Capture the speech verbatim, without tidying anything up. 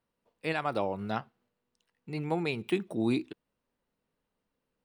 e la Madonna nel momento in cui